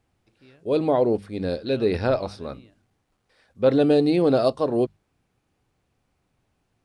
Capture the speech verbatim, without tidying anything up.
والمعروفين لديها أصلا. برلمانيون أقروا